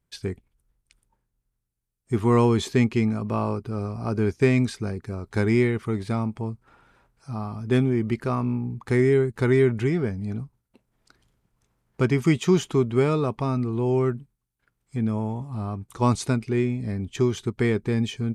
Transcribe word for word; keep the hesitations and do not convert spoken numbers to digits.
If we're always thinking about uh, other things like uh, career, for example, uh, then we become career career driven, you know. But if we choose to dwell upon the Lord, you know, um, constantly, and choose to pay attention